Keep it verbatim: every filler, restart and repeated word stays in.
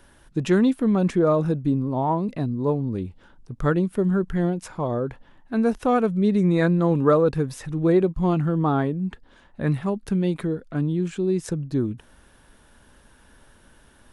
The journey from Montreal had been long and lonely, the parting from her parents hard, and the thought of meeting the unknown relatives had weighed upon her mind and helped to make her unusually subdued.